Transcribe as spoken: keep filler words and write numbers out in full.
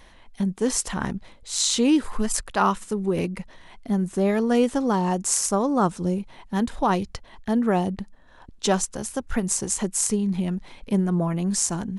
and this time she whisked off the wig, and there lay the lad so lovely and white and red, just as the princess had seen him in the morning sun.